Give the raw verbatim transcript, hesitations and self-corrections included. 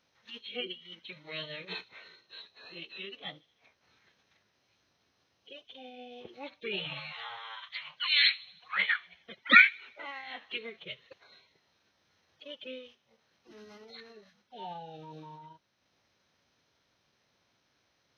You try to eat your brother. Here he comes. K K, where's Bree? Give her a kiss. K K. Oh.